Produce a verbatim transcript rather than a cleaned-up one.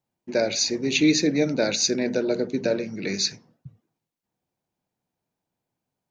Darcy decise di andarsene dalla capitale inglese.